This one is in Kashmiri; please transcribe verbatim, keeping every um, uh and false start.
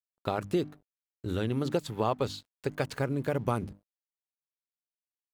کارتک! لٲنہ منٛز گژھ واپس تہٕ کتھہٕ کرنہِ کر بنٛد۔